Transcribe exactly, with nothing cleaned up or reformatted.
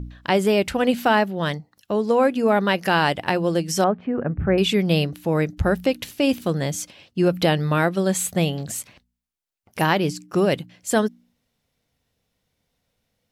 Isaiah twenty-five one. O Lord, you are my God. I will exalt you and praise your name, for in perfect faithfulness you have done marvelous things. God is good. Psalm